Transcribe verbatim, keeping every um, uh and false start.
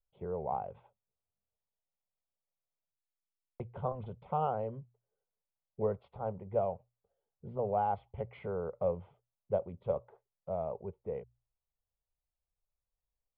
here alive. It comes a time where it's time to go. This is the last picture of that we took uh, with Dave.